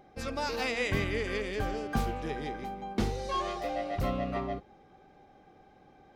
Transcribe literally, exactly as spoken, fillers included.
To my head today.